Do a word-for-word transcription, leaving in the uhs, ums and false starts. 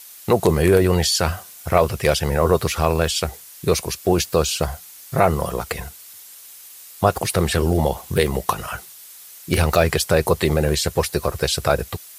Nukuimme yöjunissa, rautatieasemin odotushalleissa, joskus puistoissa, rannoillakin. Matkustamisen lumo vei mukanaan. Ihan kaikesta ei kotiin menevissä postikorteissa taidettu